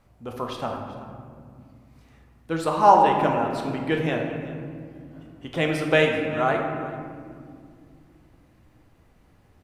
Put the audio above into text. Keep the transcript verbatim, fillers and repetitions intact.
the first time. There's a holiday coming up. It's going to be a good hint. He came as a baby, right?